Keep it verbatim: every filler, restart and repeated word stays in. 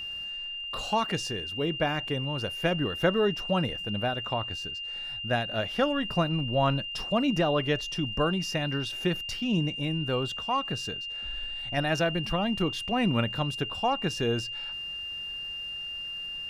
caucuses way back in, what was that, February, February twentieth, the Nevada caucuses, that uh, Hillary Clinton won twenty delegates to Bernie Sanders' fifteen in those caucuses. And as I've been trying to explain when it comes to caucuses,